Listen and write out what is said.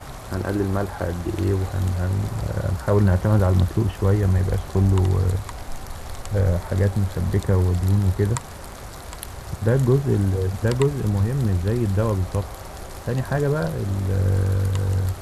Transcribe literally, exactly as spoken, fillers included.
هنقلل ملح قد ايه، وهنحاول نعتمد على المسلوق شويه، ما يبقاش كله حاجات مسبكه ودهون وكده. ده جزء ده جزء مهم ازاي الدواء بالظبط. تاني حاجه بقى